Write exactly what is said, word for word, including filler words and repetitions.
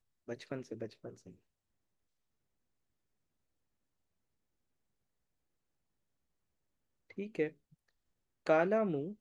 बचपन से, बचपन से। ठीक है। काला मुंह,